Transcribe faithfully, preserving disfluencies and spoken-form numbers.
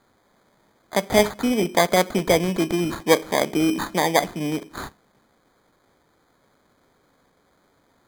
Capacity the data pretending to do his work for a day is not what he needs.